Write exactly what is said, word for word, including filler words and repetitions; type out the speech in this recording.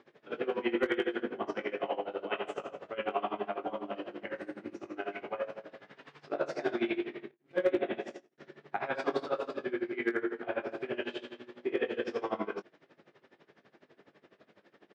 But it will be very different once I get all the lights up. Right now, I'm going to have one light in here and some natural light. So that's going to be very nice. I have some stuff to do here. I have to finish the edges on this.